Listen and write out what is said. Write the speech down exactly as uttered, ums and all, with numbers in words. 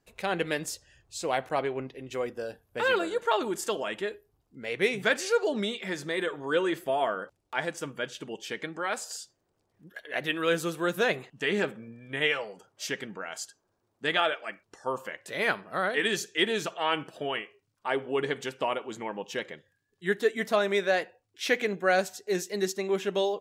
condiments, so I probably wouldn't enjoy the veggie I don't know, burger. You probably would still like it. Maybe. Vegetable meat has made it really far. I had some vegetable chicken breasts. I didn't realize those were a thing. They have nailed chicken breast. They got it, like, perfect. Damn, all right. It is it is on point. I would have just thought it was normal chicken. You're t- you're telling me that chicken breast is indistinguishable